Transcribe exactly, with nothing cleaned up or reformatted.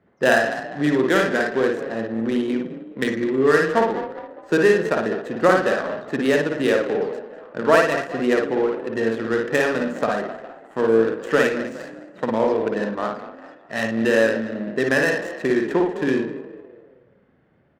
that we were going backwards and we maybe we were in trouble. So they decided to drive down to the end of the airport. And right next to the airport, there's a repairment site for trains from all over Denmark. And um, they managed to talk to